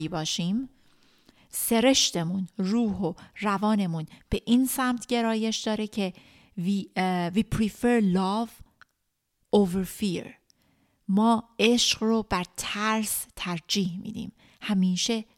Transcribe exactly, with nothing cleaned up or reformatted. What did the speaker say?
باشیم، سرشتمون، روح و روانمون به این سمت گرایش داره که we, uh, we prefer love over fear. ما عشق رو بر ترس ترجیح میدیم. همیشه